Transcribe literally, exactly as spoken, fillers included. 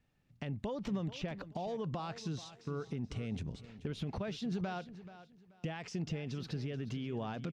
And both of them check all the boxes for intangibles. There were some questions about Dak's intangibles because he had the D U I, but